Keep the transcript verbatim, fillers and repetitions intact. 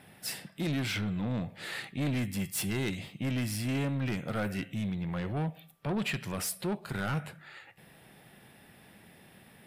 или жену, или детей, или земли ради имени Моего, получит во сто крат